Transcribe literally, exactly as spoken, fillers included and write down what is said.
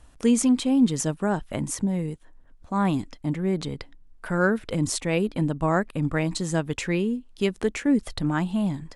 pleasing changes of rough and smooth, pliant and rigid, curved and straight in the bark and branches of a tree give the truth to my hand.